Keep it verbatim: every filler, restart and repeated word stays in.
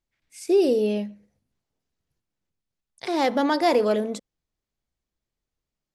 Sì, eh, ma magari vuole un...